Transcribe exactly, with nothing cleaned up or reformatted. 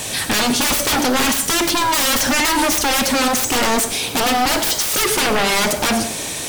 Um, he has spent the last thirteen years honing his storytelling skills in a much simpler world of